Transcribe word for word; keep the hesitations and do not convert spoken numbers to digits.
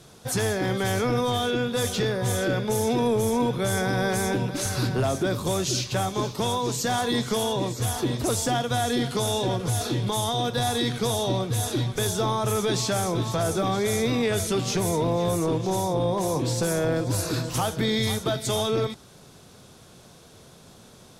من والده موغن لب خوشکم و کوسری کن تو سروری کن مادری کن بزار بشم فدایی تو چون محسن حبیبت